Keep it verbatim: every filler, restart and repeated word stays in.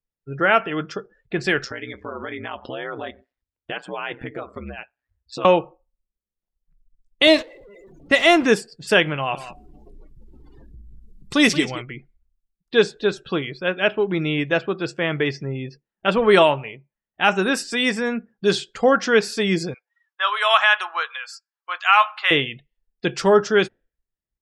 the draft, they would tr- consider trading it for a ready-now player. Like, that's what I pick up from that. So, and to end this segment off, please, please get Wemby. Just, just please. That, that's what we need. That's what this fan base needs. That's what we all need. After this season, this torturous season that we all had to witness without Cade, the torturous